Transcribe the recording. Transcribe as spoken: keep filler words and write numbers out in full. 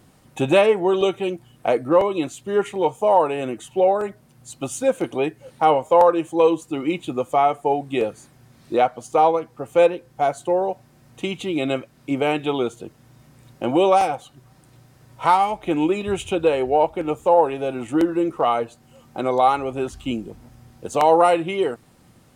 Today, we're looking at growing in spiritual authority and exploring specifically how authority flows through each of the fivefold gifts: the apostolic, prophetic, pastoral, teaching, and evangelistic. And we'll ask, how can leaders today walk in authority that is rooted in Christ and aligned with His kingdom? It's all right here